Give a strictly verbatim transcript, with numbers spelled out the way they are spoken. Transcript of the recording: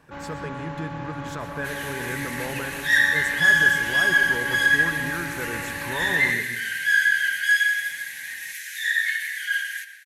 Something you did really just authentically and in the moment. It's had this life for over forty years that has grown.